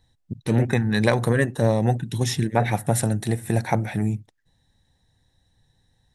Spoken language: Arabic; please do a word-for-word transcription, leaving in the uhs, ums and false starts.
انت ممكن، لا وكمان انت ممكن تخش المتحف مثلا تلف لك حبة حلوين.